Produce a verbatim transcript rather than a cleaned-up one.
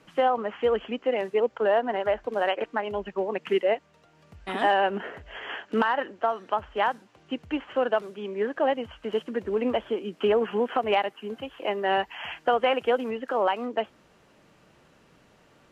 stijl met veel glitter en veel pluimen. En wij stonden daar eigenlijk maar in onze gewone kledij. Ja. Um, maar dat was ja, typisch voor dat, die musical. Hè. Dus het is echt de bedoeling dat je je deel voelt van de jaren twintig. En uh, dat was eigenlijk heel die musical lang... Dat